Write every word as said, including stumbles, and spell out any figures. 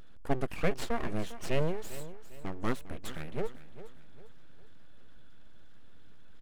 Could the creature of his genius have thus betrayed him?